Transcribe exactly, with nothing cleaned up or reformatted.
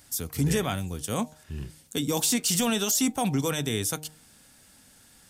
굉장히 네. 많은 거죠. 음. 그러니까 역시 기존에도 수입한 물건에 대해서